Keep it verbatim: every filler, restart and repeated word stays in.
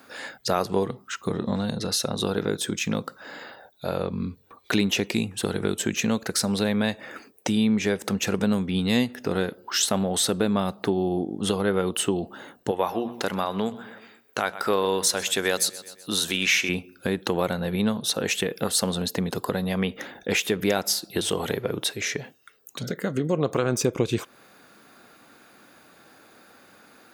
zázvor, škor, one, zasa zohrievajúci účinok, um, klinčeky, zohrievajúci účinok, tak samozrejme tým, že v tom červenom víne, ktoré už samo o sebe má tú zohrievajúcu povahu termálnu, tak sa ešte viac zvýši, hej, to varené víno sa ešte, samozrejme s týmito koreniami, ešte viac je zohrievajúcejšie. To je taká výborná prevencia proti